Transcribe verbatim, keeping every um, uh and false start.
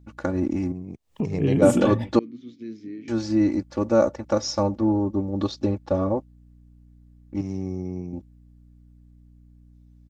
cara, e, e renegar to, todos os desejos e, e toda a tentação do, do mundo ocidental. E